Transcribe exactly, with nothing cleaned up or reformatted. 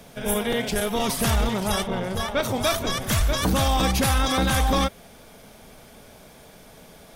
اونی که واسم همه بخون بخون خاکم نکن